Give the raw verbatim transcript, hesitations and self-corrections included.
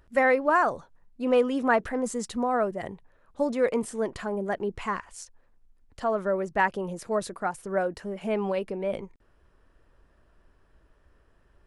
Very well. You may leave my premises tomorrow, then. Hold your insolent tongue and let me pass. Tulliver was backing his horse across the road to him wake him in.